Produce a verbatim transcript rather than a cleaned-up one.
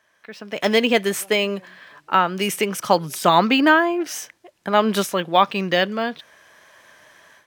or something. And then he had this thing, um, these things called zombie knives. And I'm just like Walking Dead much.